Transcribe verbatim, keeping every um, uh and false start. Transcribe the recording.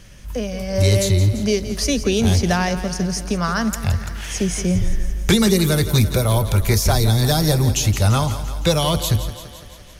dieci? Die, sì, quindici, ecco. Dai, forse due settimane. Ecco. Sì, sì. Prima di arrivare qui però, perché sai, la medaglia luccica, no? Però c'è,